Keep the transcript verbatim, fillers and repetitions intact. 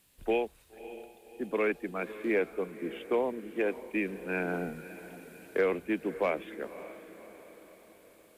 πω την προετοιμασία των πιστών για την ε, εορτή του Πάσχα.